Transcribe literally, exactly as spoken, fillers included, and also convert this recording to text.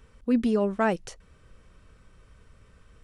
We be all right.